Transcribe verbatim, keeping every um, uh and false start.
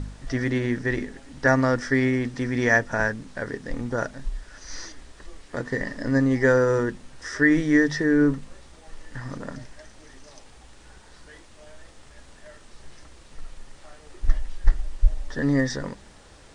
D V D, video, download free, D V D, iPad, everything. But okay, and then you go free YouTube. Hold on. It's in here somewhere.